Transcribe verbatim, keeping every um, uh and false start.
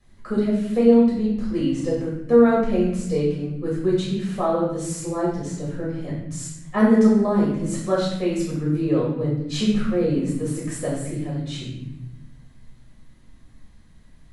could have failed to be pleased at the thorough painstaking with which he followed the slightest of her hints, and the delight his flushed face would reveal when she praised the success he had achieved.